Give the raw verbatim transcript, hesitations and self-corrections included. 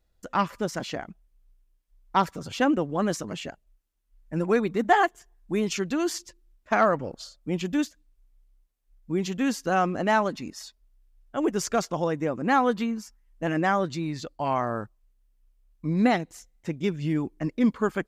Achdus Hashem. Achdus Hashem, the oneness of Hashem. And the way we did that, we introduced parables. We introduced, we introduced um, analogies. And we discussed the whole idea of analogies, that analogies are meant to give you an imperfect